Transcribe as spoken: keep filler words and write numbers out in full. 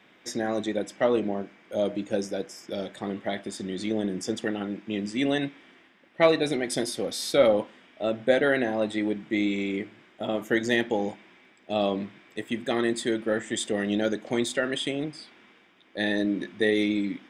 analogy, that's probably more uh, because that's uh, common practice in New Zealand, and since we're not in New Zealand, it probably doesn't make sense to us. So a better analogy would be, uh, for example, um, if you've gone into a grocery store and you know the Coinstar machines, and they